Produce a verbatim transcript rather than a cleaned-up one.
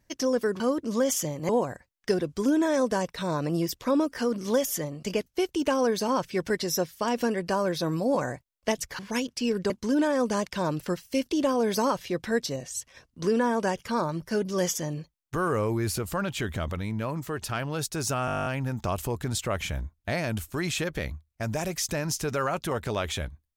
It delivered code LISTEN or go to Blue Nile dot com and use promo code LISTEN to get fifty dollars off your purchase of five hundred dollars or more. That's right to your door. Blue Nile dot com for fifty dollars off your purchase. Blue Nile dot com, code LISTEN. Burrow is a furniture company known for timeless design and thoughtful construction and free shipping. And that extends to their outdoor collection.